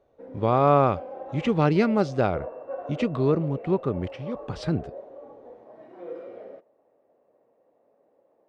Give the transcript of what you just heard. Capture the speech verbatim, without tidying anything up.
واہ، یہ چھ واریاہ مزٕدار۔ یہ چھ غٲر متوقع، مےٚ چھ یہ پسند۔